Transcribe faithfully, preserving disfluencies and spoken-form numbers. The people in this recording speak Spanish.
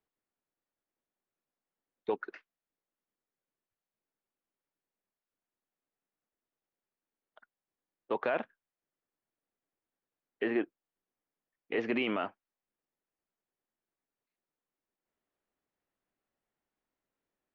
toque. Tocar, esgr- esgrima,